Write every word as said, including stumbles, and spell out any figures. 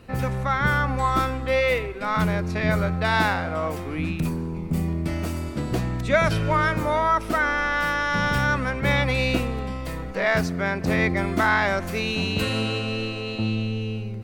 To find one day Lonnie Taylor died of grief. Just one more farm and many that's been taken by a thief.